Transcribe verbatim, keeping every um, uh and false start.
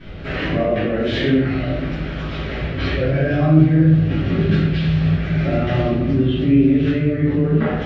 Right here. Right on here. Um, this meeting is being recorded.